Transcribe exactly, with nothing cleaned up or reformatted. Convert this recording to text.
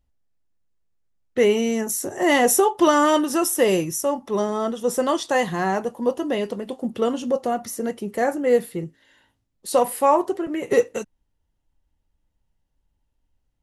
Pensa. É, são planos, eu sei, são planos. Você não está errada, como eu também. Eu também estou com planos de botar uma piscina aqui em casa, minha filha. Só falta para mim.